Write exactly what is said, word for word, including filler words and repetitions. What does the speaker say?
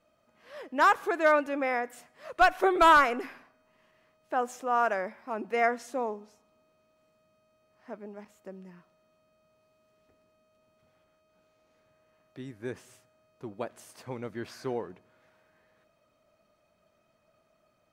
not for their own demerits, but for mine, fell slaughter on their souls. Heaven rest them now. Be this the whetstone of your sword,